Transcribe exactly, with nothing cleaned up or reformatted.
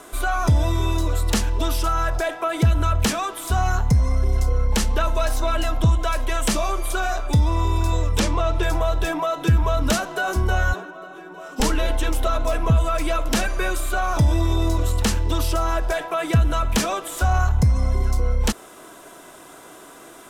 Душа опять моя напьется. Давай свалим туда, где солнце. У-у-у. Дыма, дыма, дыма, дыма надо нам. Улетим с тобой, малая, в небеса. Пусть душа опять моя напьется.